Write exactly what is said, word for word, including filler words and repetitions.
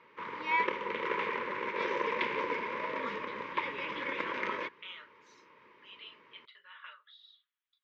Ants leading into the house.